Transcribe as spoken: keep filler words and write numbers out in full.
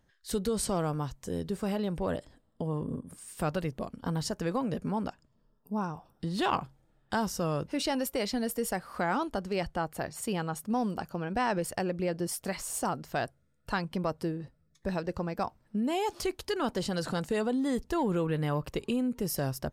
Så då sa de att du får helgen på dig och föda ditt barn. Annars sätter vi igång dig på måndag. Wow. Ja. Alltså, hur kändes det? Kändes det så här skönt att veta att så här, senast måndag kommer en bebis? Eller blev du stressad för att tanken på att du behövde komma igång? Nej, jag tyckte nog att det kändes skönt. För jag var lite orolig när jag åkte in till Sösta.